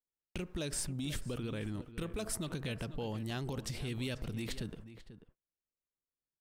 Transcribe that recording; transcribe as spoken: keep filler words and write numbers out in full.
Triplex beef burger ആയിരുന്നു. Triplex എന്നൊക്കെ കേട്ടപ്പോൾ ഞാൻ കുറച്ച് ഹെവിയാ പ്രതീക്ഷിച്ചത്.